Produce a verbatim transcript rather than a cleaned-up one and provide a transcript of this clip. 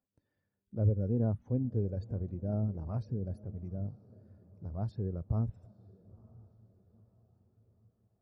La verdadera fuente de la estabilidad, la base de la estabilidad, la base de la paz,